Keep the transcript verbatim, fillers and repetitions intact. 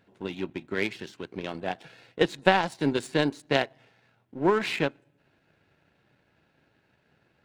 Hopefully you'll be gracious with me on that. It's vast in the sense that worship